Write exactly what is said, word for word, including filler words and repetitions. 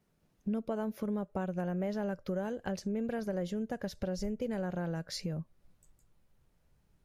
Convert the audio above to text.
No poden formar part de la mesa electoral els membres de la Junta que es presentin a la reelecció.